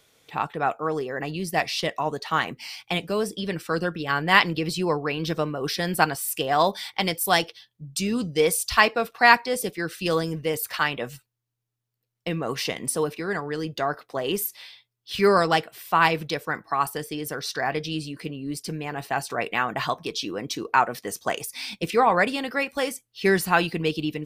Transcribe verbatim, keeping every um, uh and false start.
talked about earlier. And I use that shit all the time. And it goes even further beyond that and gives you a range of emotions on a scale. And it's like, do this type of practice if you're feeling this kind of emotion. So if you're in a really dark place, here are like five different processes or strategies you can use to manifest right now and to help get you into out of this place. If you're already in a great place, here's how you can make it even